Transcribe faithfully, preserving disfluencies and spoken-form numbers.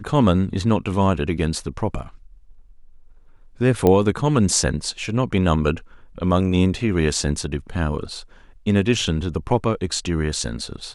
The common is not divided against the proper. Therefore, the common sense should not be numbered among the interior sensitive powers, in addition to the proper exterior senses.